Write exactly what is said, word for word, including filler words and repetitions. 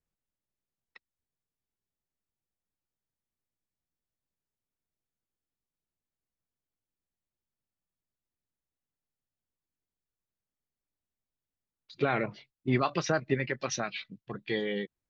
Claro, y va a pasar, tiene que pasar, porque